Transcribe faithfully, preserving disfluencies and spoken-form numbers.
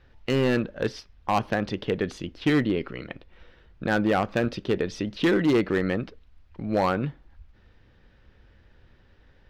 and an authenticated security agreement. Now, the authenticated security agreement, one,